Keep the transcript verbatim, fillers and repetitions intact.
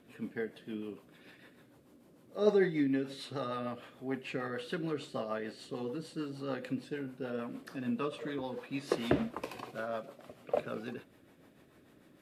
compared to other units uh, which are similar size. So this is uh, considered um, an industrial P C uh, because it